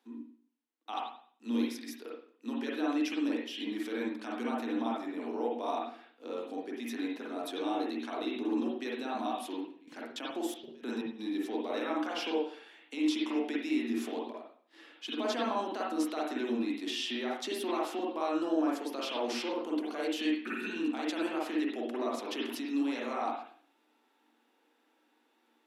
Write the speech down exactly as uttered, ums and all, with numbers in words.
A, nu există. Nu pierdeam niciun meci, indiferent campionatele mari din Europa, competițiile internaționale de calibru, nu pierdeam absolut. Ce a fost de fotbal. Eram ca și o enciclopedie de fotbal. Și după aceea m-am mutat în Statele Unite și accesul la fotbal nu a mai fost așa ușor, pentru că aici, aici nu era fel de popular, sau cel puțin nu era